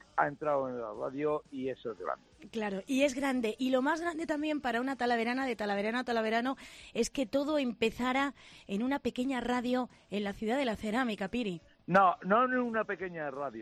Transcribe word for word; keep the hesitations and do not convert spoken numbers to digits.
ha entrado en la radio y eso es grande. Claro, y es grande. Y lo más grande también para una talaverana, de Talaverano a Talaverano, es que todo empezara en una pequeña radio en la ciudad de la cerámica, Piri. No, no en una pequeña radio.